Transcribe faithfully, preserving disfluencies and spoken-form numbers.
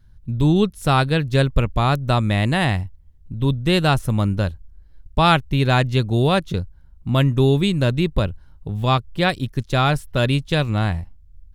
दूधसागर जलप्रपात दा मैह्‌ना ऐ "दुद्धै दा समंदर"। भारती राज्य गोवा च मंडोवी नदी पर वाक्या इक चार स्तरी झरना ऐ।